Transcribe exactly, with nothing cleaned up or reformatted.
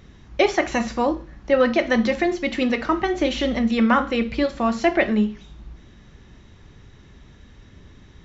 If successful, they will get the difference between the compensation and the amount they appealed for separately.